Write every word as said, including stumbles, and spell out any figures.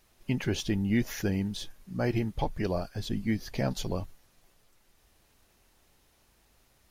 Interest in youth themes made him popular as a youth counsellor.